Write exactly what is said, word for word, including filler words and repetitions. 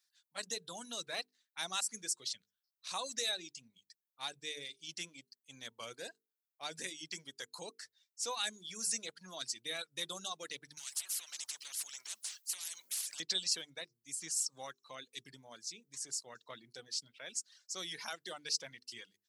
But they don't know that I'm asking this question. How they are eating meat? Are they eating it in a burger? Are they eating with a Coke? So I'm using epidemiology. They are, they don't know about epidemiology, so many people are fooling them. So I'm literally showing that this is what called epidemiology. This is what called interventional trials. So you have to understand it clearly.